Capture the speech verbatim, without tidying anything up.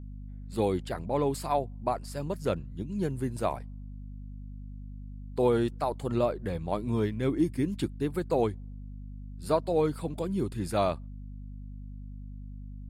Rồi chẳng bao lâu sau, bạn sẽ mất dần những nhân viên giỏi. Tôi tạo thuận lợi để mọi người nêu ý kiến trực tiếp với tôi, do tôi không có nhiều thì giờ.